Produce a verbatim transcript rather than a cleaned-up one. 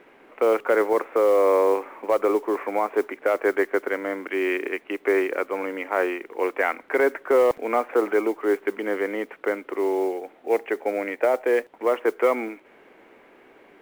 care vor să vadă lucruri frumoase pictate de către membrii echipei a domnului Mihai Oltean. Cred că un astfel de lucru este binevenit pentru orice comunitate. Vă așteptăm